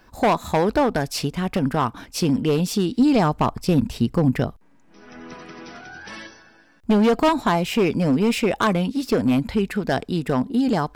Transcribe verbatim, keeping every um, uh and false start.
或猴痘的其他症状，请联系医疗保健提供者。纽约关怀是纽约市二零一九年推出的一种医疗